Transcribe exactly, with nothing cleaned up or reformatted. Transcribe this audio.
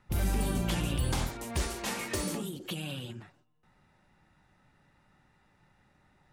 Z Game. Z Game.